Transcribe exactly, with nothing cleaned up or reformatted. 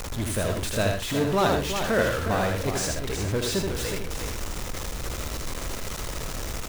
You felt that you obliged her by accepting her sympathy.